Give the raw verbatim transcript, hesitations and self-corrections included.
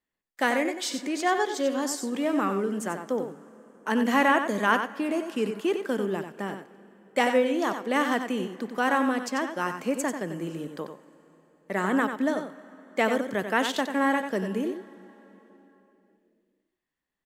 कारण क्षितिजावर जेव्हा सूर्य मावळून जातो, अंधारात रातकिडे किरकिर करू लागतात, त्यावेळी आपल्या हाती तुकारामाच्या गाथेचा कंदील येतो. रान आपलं, त्यावर प्रकाश टाकणारा कंदील